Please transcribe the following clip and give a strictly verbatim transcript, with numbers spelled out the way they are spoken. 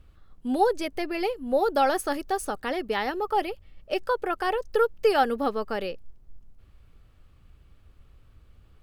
ମୁଁ ଯେତେବେଳେ ମୋ ଦଳ ସହିତ ସକାଳେ ବ୍ୟାୟାମ କରେ, ଏକ ପ୍ରକାର ତୃପ୍ତି ଅନୁଭବ କରେ।